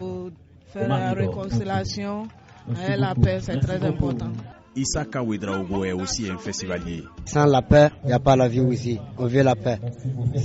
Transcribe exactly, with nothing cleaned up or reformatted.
faire la réconciliation et la paix, c'est très important. Issaka Ouedraogo est aussi un festivalier. Sans la paix, il n'y a pas la vie aussi. On veut la paix.